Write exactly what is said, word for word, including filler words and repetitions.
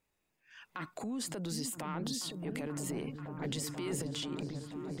À custa dos estados, eu quero dizer, a despesa de